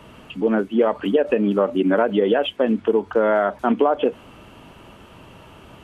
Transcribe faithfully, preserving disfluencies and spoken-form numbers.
Bună ziua prietenilor din Radio Iași, pentru că îmi place